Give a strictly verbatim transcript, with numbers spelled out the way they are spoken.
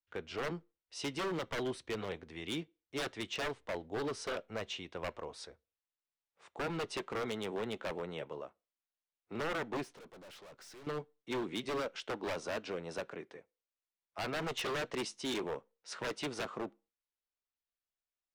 Джон сидел на полу спиной к двери и отвечал вполголоса на чьи-то вопросы. В комнате кроме него никого не было. Нора быстро подошла к сыну и увидела, что глаза Джонни закрыты. Она начала трясти его, схватив за хруп